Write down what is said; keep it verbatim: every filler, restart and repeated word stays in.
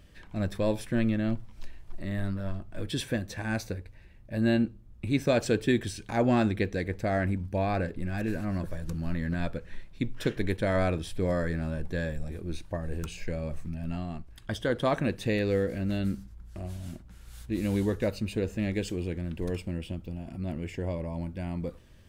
on a twelve string, you know, and uh, it was just fantastic. And then he thought so too, because I wanted to get that guitar, and he bought it. You know, I didn't. I don't know if I had the money or not, but he took the guitar out of the store, you know, that day. Like, it was part of his show from then on. I started talking to Taylor, and then, uh, you know, we worked out some sort of thing. I guess it was like an endorsement or something. I'm not really sure how it all went down, but